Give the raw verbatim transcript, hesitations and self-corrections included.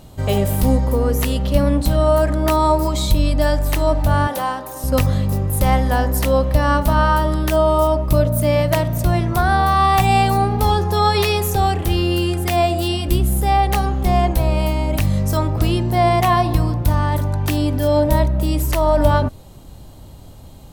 E fu così che un giorno uscì dal suo palazzo, in sella al suo cavallo, corse verso il mare. Un volto gli sorrise, gli disse: non temere, son qui per aiutarti, donarti solo amore.